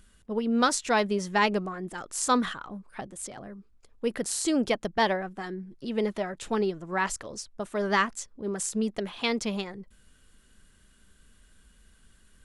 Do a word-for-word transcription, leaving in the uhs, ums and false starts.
"But we must drive these vagabonds out somehow," cried the sailor. "We could soon get the better of them, even if there are twenty of the rascals, but for that we must meet them hand to hand."